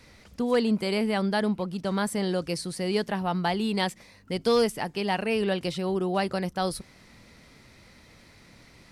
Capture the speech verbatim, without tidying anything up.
tuvo el interés de ahondar un poquito más en lo que sucedió tras bambalinas, de todo ese, aquel arreglo al que llegó Uruguay con Estados Unidos.